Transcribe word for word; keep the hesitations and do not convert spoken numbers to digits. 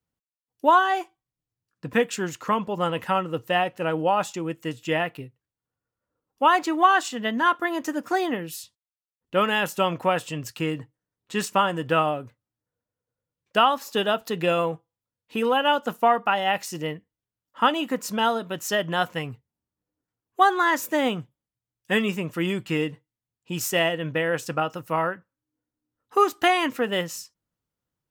Why? The picture's crumpled on account of the fact that I washed it with this jacket. Why'd you wash it and not bring it to the cleaners? Don't ask dumb questions, kid. Just find the dog. Dolph stood up to go. He let out the fart by accident. Honey could smell it but said nothing. One last thing. Anything for you, kid, he said, embarrassed about the fart. Who's paying for this?